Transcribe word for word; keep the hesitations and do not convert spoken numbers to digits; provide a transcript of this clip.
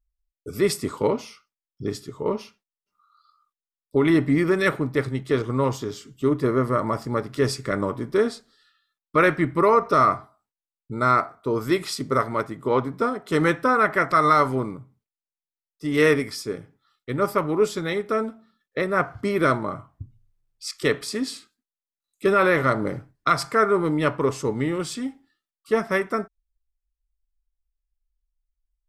δυστυχώς, δυστυχώς, πολλοί επειδή δεν έχουν τεχνικές γνώσεις και ούτε βέβαια μαθηματικές ικανότητες, πρέπει πρώτα να το δείξει η πραγματικότητα και μετά να καταλάβουν τι έδειξε. Ενώ θα μπορούσε να ήταν ένα πείραμα σκέψης και να λέγαμε ας κάνουμε μια προσομοίωση, ποια θα ήταν